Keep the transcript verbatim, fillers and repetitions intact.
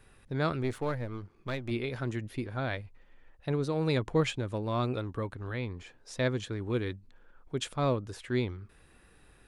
The mountain before him might be eight hundred feet high, and was only a portion of a long, unbroken range, savagely wooded, which followed the stream.